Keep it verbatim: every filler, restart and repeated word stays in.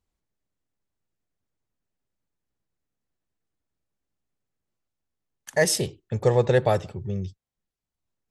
Eh sì, è un corvo telepatico, quindi.